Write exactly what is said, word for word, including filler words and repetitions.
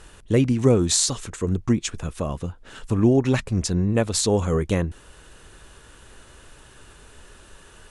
Lady Rose suffered from the breach with her father, for Lord Lackington never saw her again.